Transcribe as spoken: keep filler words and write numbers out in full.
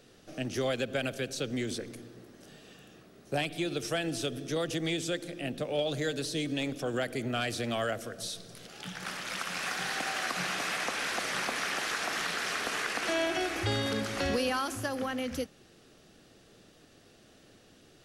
enjoy the benefits of music. Thank you, the Friends of Georgia Music, and to all here this evening for recognizing our efforts. We also wanted to